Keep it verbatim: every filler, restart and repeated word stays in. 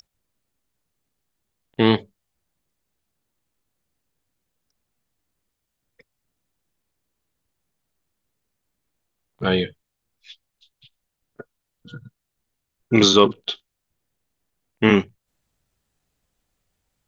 مم. ايوه، بالظبط. مم.